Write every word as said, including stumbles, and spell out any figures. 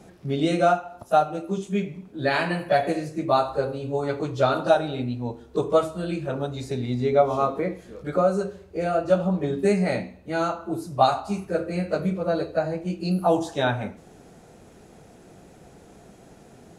मिलिएगा। साथ में कुछ भी लैंड एंड पैकेजेस की बात करनी हो या कुछ जानकारी लेनी हो तो पर्सनली हरमन जी से लीजिएगा वहां पे, बिकॉज जब हम मिलते हैं या उस बातचीत करते हैं तभी पता लगता है कि इन आउट्स क्या हैं।